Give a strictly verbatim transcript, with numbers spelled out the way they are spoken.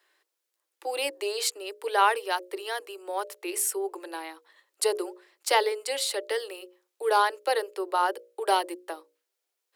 ਪੂਰੇ ਦੇਸ਼ ਨੇ ਪੁਲਾੜ ਯਾਤਰੀਆਂ ਦੀ ਮੌਤ 'ਤੇ ਸੋਗ ਮਨਾਇਆ ਜਦੋਂ ਚੈਲੇਂਜਰ ਸ਼ਟਲ ਨੇ ਉਡਾਨ ਭਰਨ ਤੋਂ ਬਾਅਦ ਉਡਾ ਦਿੱਤਾ।